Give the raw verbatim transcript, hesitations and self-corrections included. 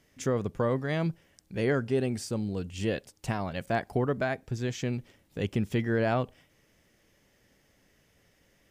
of the program, they are getting some legit talent. If that quarterback position, they can figure it out,